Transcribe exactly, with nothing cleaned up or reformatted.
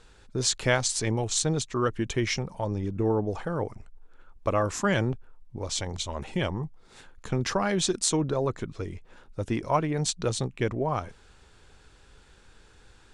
This casts a most sinister reputation on the adorable heroine, but our friend, blessings on him, contrives it so delicately that the audience doesn't get why.